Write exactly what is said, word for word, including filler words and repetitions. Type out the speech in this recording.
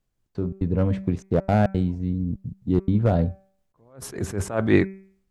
sobre dramas policiais e, e aí vai. Você sabe